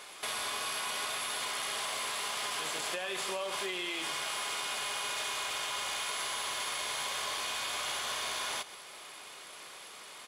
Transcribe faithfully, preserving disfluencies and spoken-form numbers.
Just a steady, slow feed.